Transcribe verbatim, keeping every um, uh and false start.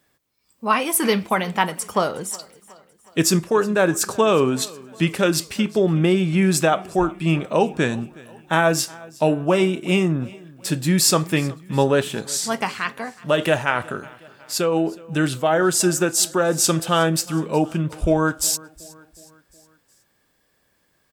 Why is it important that it's closed? It's important that it's closed because people may use that port being open as a way in to do something malicious. Like a hacker? Like a hacker. So there's viruses that spread sometimes through open ports.